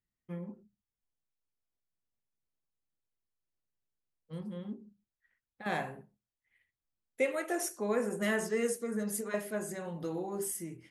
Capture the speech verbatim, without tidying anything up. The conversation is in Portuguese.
Hum, uhum. Ah, tem muitas coisas, né? Às vezes, por exemplo, você vai fazer um doce.